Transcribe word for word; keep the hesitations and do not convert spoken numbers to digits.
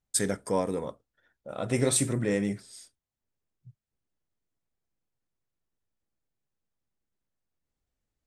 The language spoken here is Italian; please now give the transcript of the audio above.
sei d'accordo, ma ha dei grossi problemi.